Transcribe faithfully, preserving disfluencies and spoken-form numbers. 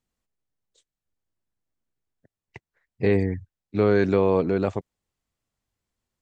Eh, lo de, lo, lo de la